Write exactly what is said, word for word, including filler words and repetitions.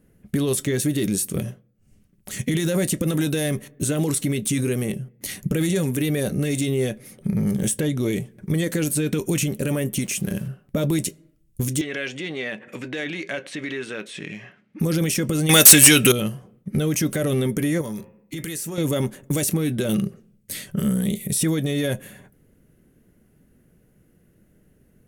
Пилотское свидетельство. Или давайте понаблюдаем за амурскими тиграми. Проведем время наедине с тайгой. Мне кажется, это очень романтично. Побыть в день рождения вдали от цивилизации. Можем еще позаниматься дзюдо. Научу коронным приемам и присвою вам восьмой дан. Сегодня я